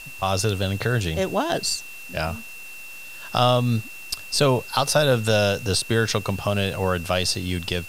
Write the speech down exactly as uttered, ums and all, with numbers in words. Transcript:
positive and encouraging. It was. Yeah. Um, so outside of the, the spiritual component or advice that you'd give